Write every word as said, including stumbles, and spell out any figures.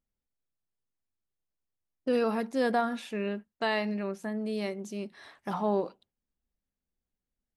对，我还记得当时戴那种 三 D 眼镜，然后